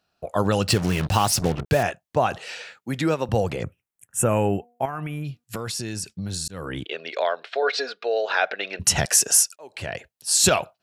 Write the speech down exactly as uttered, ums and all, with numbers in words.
are relatively impossible to bet, but we do have a bowl game. So Army versus Missouri in the Armed Forces Bowl happening in Texas. Okay, so